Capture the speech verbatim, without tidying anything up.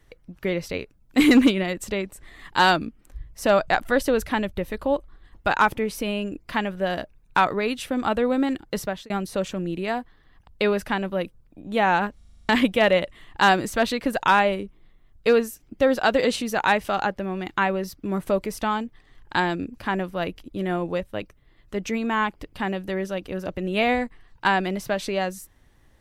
greatest state in the United States. Um, so at first it was kind of difficult, but after seeing kind of the outrage from other women, especially on social media, it was kind of like, yeah, I get it. Um, especially because I, it was, there was other issues that I felt at the moment I was more focused on, um, kind of like, you know, with like the DREAM Act, kind of there was like, it was up in the air. Um, and especially as